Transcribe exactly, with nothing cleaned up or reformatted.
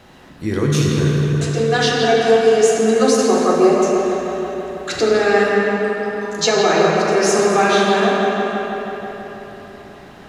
i rodziny. W tym naszym regionie jest mnóstwo kobiet, które działają, które są ważne